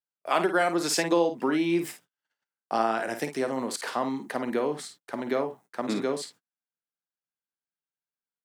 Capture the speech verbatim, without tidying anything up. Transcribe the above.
Underground was a single, Breathe. Uh, and I think the other one was Come Come and Goes. Come and Go. Comes mm. and Goes.